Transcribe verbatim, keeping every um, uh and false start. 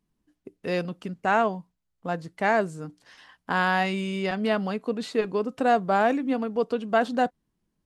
é, no quintal lá de casa. Aí a minha mãe, quando chegou do trabalho, minha mãe botou debaixo da